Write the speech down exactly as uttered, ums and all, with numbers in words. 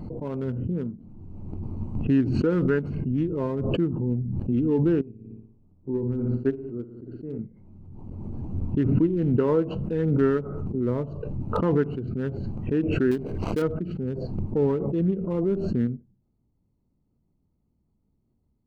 honor him. His servants ye are to whom ye obey. Romans six verse sixteen. If we indulge anger, lust, covetousness, hatred, selfishness, or any other sin,